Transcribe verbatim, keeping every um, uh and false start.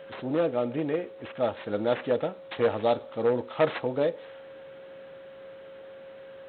सोनिया गांधी ने इसका शिलान्यास किया था। छह हजार करोड़ खर्च हो गए।